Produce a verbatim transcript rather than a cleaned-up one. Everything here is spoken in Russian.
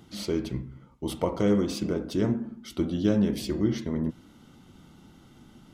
с этим, успокаивая себя тем, что деяния Всевышнего не